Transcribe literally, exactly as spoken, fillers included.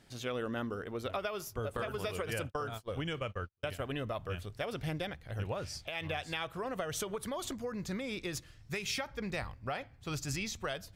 necessarily remember. It was oh that was bird, that bird was that's right. It's yeah. a bird uh, flu. We knew about bird flu. That's yeah. right. We knew about bird yeah. flu. That was a pandemic. I heard it was. And it was. Uh, now coronavirus. So what's most important to me is they shut them down, right? So this disease spreads.